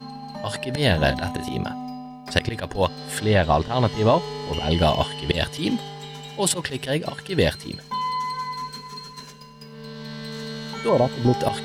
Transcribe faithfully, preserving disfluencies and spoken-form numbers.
Arkivere dette teamet. Så jeg klikker på flere alternativer og velger arkiver team, og så klikker jeg arkiver team. Da er dette blitt arkivert.